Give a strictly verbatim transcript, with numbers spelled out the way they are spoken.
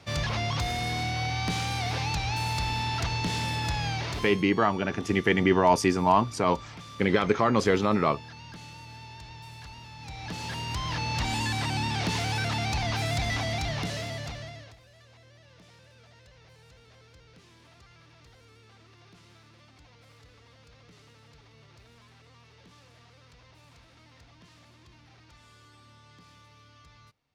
Fade Bieber. I'm going to continue fading Bieber all season long. So I'm going to grab the Cardinals here as an underdog.